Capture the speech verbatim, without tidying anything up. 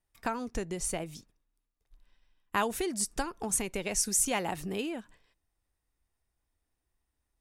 marquante de sa vie. Alors, au fil du temps, on s'intéresse aussi à l'avenir.